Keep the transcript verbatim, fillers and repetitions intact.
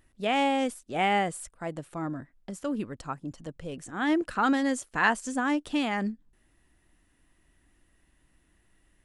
"Yes, yes," cried the farmer, as though he were talking to the pigs. "I'm coming as fast as I can."